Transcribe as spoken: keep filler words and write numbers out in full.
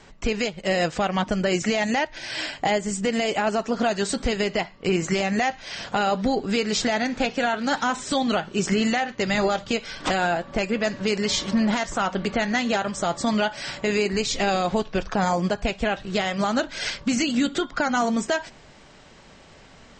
T V e, formatında izleyenler, sizinle Azadlıq Radyosu T V'de izleyenler e, bu verilişlerin tekrarını az sonra izleyirler. Demek olar ki e, təqribən verilişin her saati bitenden yarım saat sonra veriliş e, Hotbird kanalında tekrar yayımlanır. Bizi YouTube kanalımızda